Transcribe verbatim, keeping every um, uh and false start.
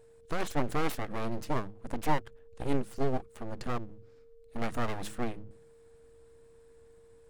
First one, first one rang until, with a jerk, the hin flew from the tub, and I thought I was free.